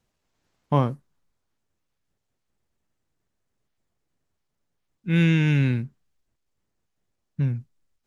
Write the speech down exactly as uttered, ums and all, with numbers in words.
はい。うーん。うん。